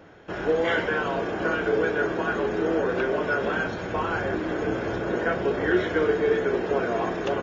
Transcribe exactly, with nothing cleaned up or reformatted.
Florida now trying to win their final four. They won their last five a couple of years ago to get into the playoffs.